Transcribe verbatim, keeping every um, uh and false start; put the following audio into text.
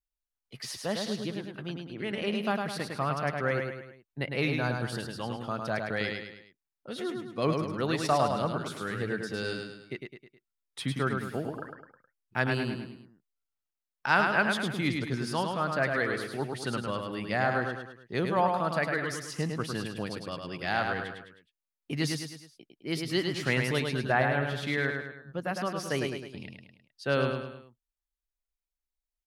especially given, I mean, you're in an eighty-five percent contact rate and an eighty-nine percent zone contact rate. Those are both really solid numbers for a hitter to hit two thirty-four. I mean, I'm, I'm just confused because his zone contact rate was four percent above league average. The overall contact rate was ten percentage points above league average. It just it just didn't translate to the batting average this year, but that's not to say it can't. So